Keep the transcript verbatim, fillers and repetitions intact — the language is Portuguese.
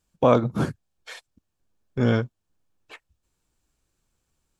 Pago. É.